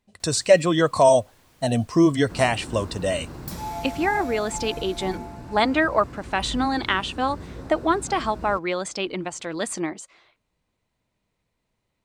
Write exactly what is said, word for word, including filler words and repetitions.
to schedule your call and improve your cash flow today. If you're a real estate agent, lender, or professional in Asheville that wants to help our real estate investor listeners,